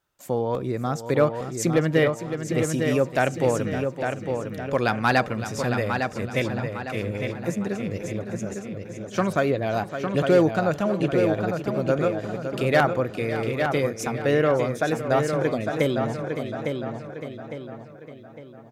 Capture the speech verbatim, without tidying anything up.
y demás, pero y demás, simplemente, pero simplemente decidí optar por, decidí optar por, por la mala pronunciación de, mala de Telma. Eh, es interesante si lo pensás. Yo no sabía, la verdad. Yo no lo estuve buscando, está en Wikipedia, lo que estoy contando, que era porque este San Pedro González andaba siempre con el Telmo.